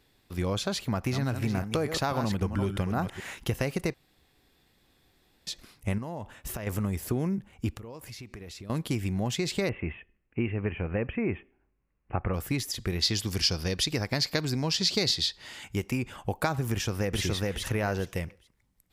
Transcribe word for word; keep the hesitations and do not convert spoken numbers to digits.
Το σας σχηματίζει ένα δυνατό εξάγωνο με τον πλούτονα και θα έχετε, ενώ θα ευνοηθούν η προώθηση υπηρεσιών και οι δημόσιες σχέσεις. Είσαι βυρσοδέψης? Θα προωθείς τις υπηρεσίες του βυρσοδέψη και θα κάνεις και κάποιες δημόσιες σχέσεις. Γιατί ο κάθε βυρσοδέψης χρειάζεται